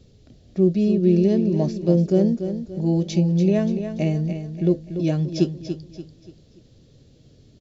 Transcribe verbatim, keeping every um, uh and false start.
Rudy William Mosbergen, Goh Cheng Liang, and Look Yan Kit.